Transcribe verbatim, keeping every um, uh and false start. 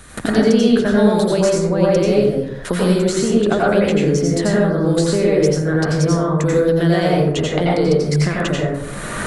And indeed Clement's waiting away daily, for he had received other injuries internal and more serious than that his arm during the melee which had ended in his capture.